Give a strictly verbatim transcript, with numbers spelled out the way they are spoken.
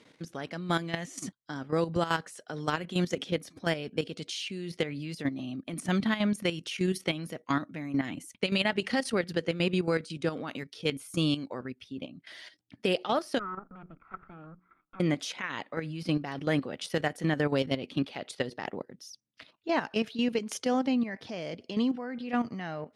like Among Us, uh, Roblox, a lot of games that kids play, they get to choose their username. And sometimes they choose things that aren't very nice. They may not be cuss words, but they may be words you don't want your kids seeing or repeating. They also may be cussing in the chat or using bad language. So that's another way that it can catch those bad words. Yeah, if you've instilled in your kid any word you don't know,